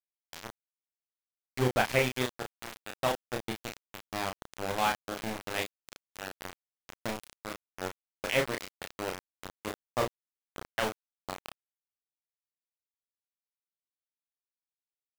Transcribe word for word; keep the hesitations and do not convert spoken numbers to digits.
your behavior results in now your life or whatever it is your your health.